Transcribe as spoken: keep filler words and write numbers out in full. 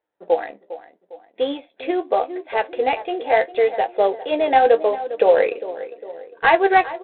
Born. These two books have connecting characters that flow in and out of both stories. I would recommend